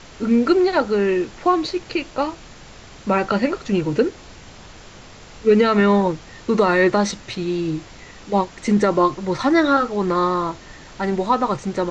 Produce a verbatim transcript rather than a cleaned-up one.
응급약을 포함시킬까 말까 생각 중이거든? 왜냐하면 너도 알다시피 막 진짜 막 뭐 사냥하거나 아니 뭐 하다가 진짜